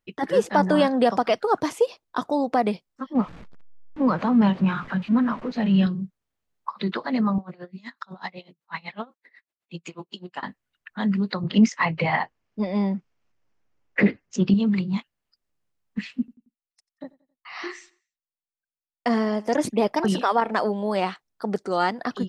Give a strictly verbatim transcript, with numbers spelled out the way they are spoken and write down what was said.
Tapi Terus sepatu ada yang dia top- pakai tuh apa sih? Aku lupa deh. aku nggak aku nggak tahu mereknya apa, cuman aku cari yang waktu itu kan emang modelnya kalau ada yang viral ditiruin kan. Kan dulu Tom Kings ada, Mm-mm. jadinya belinya. Eh, terus dia kan Oh iya, suka warna ungu ya. Kebetulan aku